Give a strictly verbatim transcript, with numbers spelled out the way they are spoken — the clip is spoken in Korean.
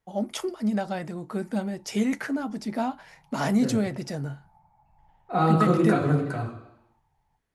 엄청 많이 나가야 되고, 그 다음에 제일 큰 아버지가 많이 네. 줘야 되잖아. 아, 근데 그러니까, 밑에, 그러니까.